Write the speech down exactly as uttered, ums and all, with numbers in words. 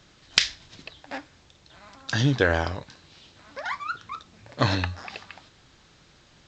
I think they're out. Oh.